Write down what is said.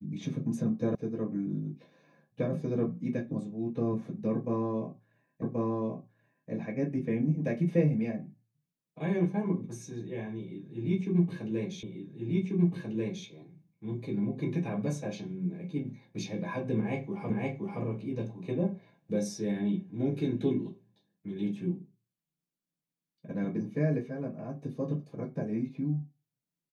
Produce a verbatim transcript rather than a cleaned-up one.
بيشوفك مثلًا بتعرف تضرب ال بتعرف تضرب إيدك مضبوطة في الضربة، ضربة الحاجات دي فاهمني؟ أنت أكيد فاهم يعني. أيوه أنا فاهمك، بس يعني ال اليوتيوب ما خلّاش اليوتيوب ما خلّاش يعني، ممكن ممكن تتعب بس عشان أكيد مش هيبقى حد معاك ويح معاك ويحرّك إيدك وكده، بس يعني ممكن تلقط من اليوتيوب. أنا بالفعل فعلًا قعدت فترة اتفرّجت على اليوتيوب